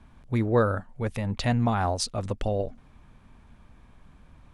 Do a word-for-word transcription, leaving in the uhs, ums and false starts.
We were within ten miles of the pole.